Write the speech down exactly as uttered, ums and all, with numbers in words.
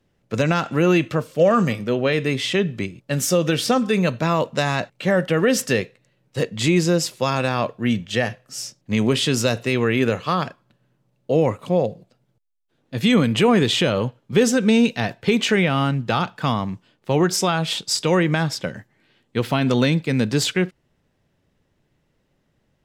but they're not really performing the way they should be. And so there's something about that characteristic that Jesus flat out rejects. And he wishes that they were either hot or cold. If you enjoy the show, visit me at patreon.com forward slash storymaster. You'll find the link in the description.